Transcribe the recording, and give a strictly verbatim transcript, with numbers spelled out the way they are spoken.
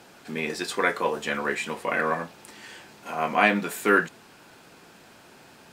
to me is it's what I call a generational firearm. Um, I am the third